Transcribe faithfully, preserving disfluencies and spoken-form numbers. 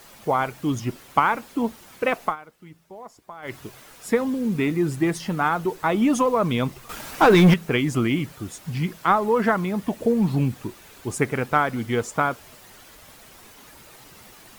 quartos de parto, pré-parto e pós-parto, sendo um deles destinado a isolamento, além de três leitos de alojamento conjunto. O secretário de Estado